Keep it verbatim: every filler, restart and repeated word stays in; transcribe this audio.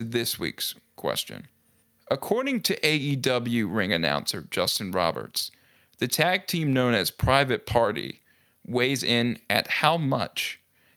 this week's question. According to A E W ring announcer Justin Roberts, the tag team known as Private Party weighs in at how much